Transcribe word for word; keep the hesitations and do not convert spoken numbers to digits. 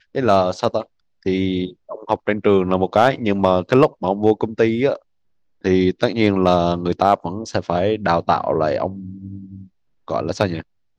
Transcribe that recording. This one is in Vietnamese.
Ý là sao ta, thì ông học trên trường là một cái, nhưng mà cái lúc mà ông vô công ty á thì tất nhiên là người ta vẫn sẽ phải đào tạo lại ông, gọi là sao nhỉ,